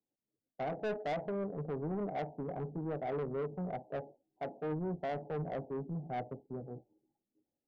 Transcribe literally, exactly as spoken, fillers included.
Weitere Forschungen untersuchen auch die antivirale Wirkung auf das Haeposin-Bauchfell-Eugesen-Herpesvirus.